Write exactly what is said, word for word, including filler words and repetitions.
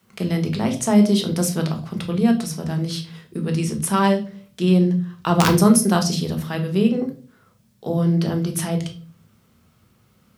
Gelände gleichzeitig und das wird auch kontrolliert, dass wir da nicht über diese Zahl gehen. Aber ansonsten darf sich jeder frei bewegen und ähm, die Zeit